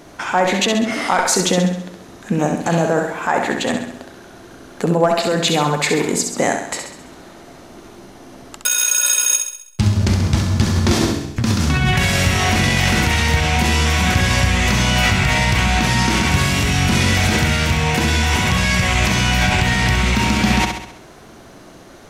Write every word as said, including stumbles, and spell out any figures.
hydrogen, oxygen, and then another hydrogen. The molecular geometry is bent.